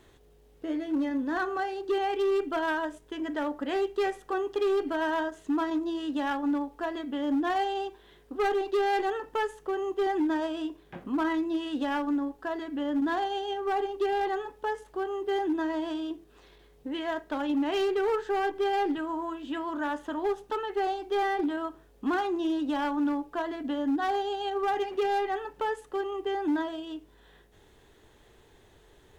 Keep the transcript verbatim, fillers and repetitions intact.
Pelenina mai gerybės, tik daug reikės kantrybės, mane jaunų kalbinai, vargelin paskundinai, mane jaunų kalbinai, vargelin paskundinai. Vietoj meilių žodelių, žiūras rūstam veidelių, mane jaunų kalbinai, vargelin paskundinai.